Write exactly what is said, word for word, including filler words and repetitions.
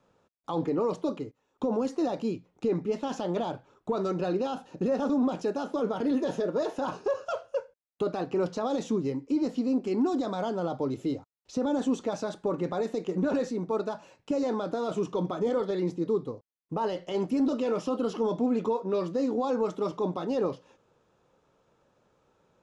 aunque no los toque, como este de aquí, que empieza a sangrar, cuando en realidad le he dado un machetazo al barril de cerveza. Total, que los chavales huyen y deciden que no llamarán a la policía. Se van a sus casas porque parece que no les importa que hayan matado a sus compañeros del instituto. Vale, entiendo que a nosotros como público nos dé igual vuestros compañeros,